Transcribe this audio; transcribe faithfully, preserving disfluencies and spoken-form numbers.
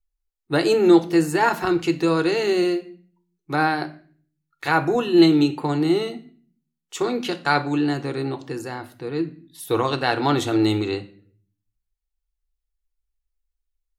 و این نقطه ضعف هم که داره و قبول نمیکنه، چون که قبول نداره نقطه ضعف داره، سراغ درمانش هم نمیره.